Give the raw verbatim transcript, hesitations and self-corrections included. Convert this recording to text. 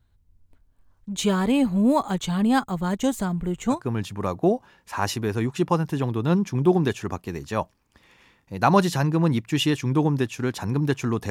જ્યારે હું અજાણ્યા અવાજો સાંભળું છું, 적금을 지불하고 사십에서 육십 퍼센트 정도는 중도금 대출을 받게 되죠. 나머지 잔금은 입주 시에 중도금 대출을 잔금 대출로